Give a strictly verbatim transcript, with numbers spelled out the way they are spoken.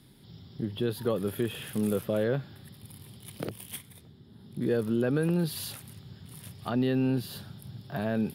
We've just got the fish from the fire. We have lemons, onions, and